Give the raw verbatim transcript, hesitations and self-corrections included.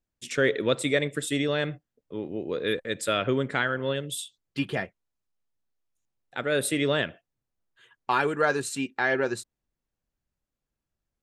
trade. What's he getting for CeeDee Lamb? It's uh, who and Kyron Williams? D K. I'd rather CeeDee Lamb. I would rather see. I'd rather